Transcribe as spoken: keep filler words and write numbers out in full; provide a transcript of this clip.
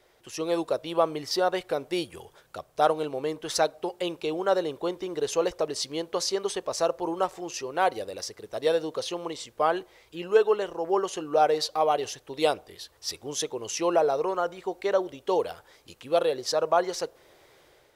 Institución Educativa Milceades Cantillo captaron el momento exacto en que una delincuente ingresó al establecimiento haciéndose pasar por una funcionaria de la Secretaría de Educación Municipal y luego les robó los celulares a varios estudiantes. Según se conoció, la ladrona dijo que era auditora y que iba a realizar varias actividades.